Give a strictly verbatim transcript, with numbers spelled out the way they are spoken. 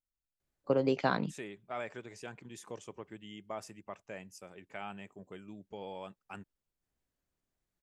Quello dei cani. Sì, vabbè, credo che sia anche un discorso proprio di base di partenza. Il cane, comunque il lupo, an-